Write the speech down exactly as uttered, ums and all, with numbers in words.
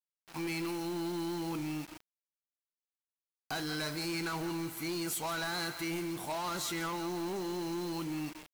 المؤمنون الذين هم في صلاتهم خاشعون